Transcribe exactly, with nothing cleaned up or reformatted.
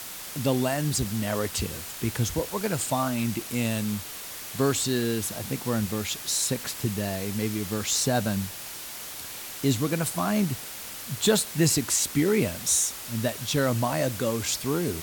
the lens of narrative, because what we're going to find in verses, I think we're in verse six today, maybe verse seven, is we're going to find just this experience that Jeremiah goes through.